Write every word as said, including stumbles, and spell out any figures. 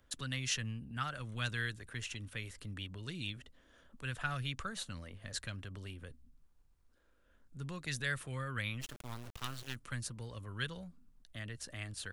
explanation not of whether the Christian faith can be believed, but of how he personally has come to believe it. The book is therefore arranged upon the positive principle of a riddle and its answer.